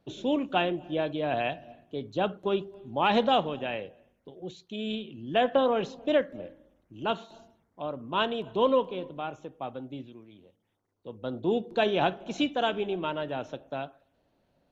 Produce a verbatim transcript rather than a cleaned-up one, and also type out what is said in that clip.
उसूल कायम किया गया है कि जब कोई माहिदा हो जाए तो उसकी लेटर और स्पिरिट में लफ्ज़ और मानी दोनों के एतबार से पाबंदी ज़रूरी है। तो बंदूक का ये हक किसी तरह भी नहीं माना जा सकता